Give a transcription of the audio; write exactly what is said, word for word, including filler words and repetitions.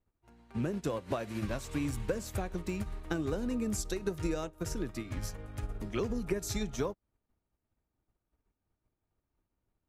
Mentored by the industry's best faculty and learning in state-of-the-art facilities, Global gets you job